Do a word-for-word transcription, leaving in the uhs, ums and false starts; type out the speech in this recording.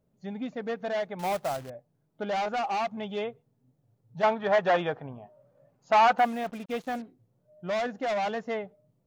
जिंदगी से बेहतर है कि मौत आ जाए। तो लिहाजा आपने ये जंग जो है जारी रखनी है। साथ हमने एप्लीकेशन लॉयर्स के हवाले से